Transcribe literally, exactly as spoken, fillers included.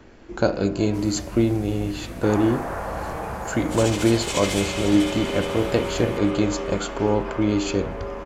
Cut against discriminatory treatment based on nationality and protection against expropriation.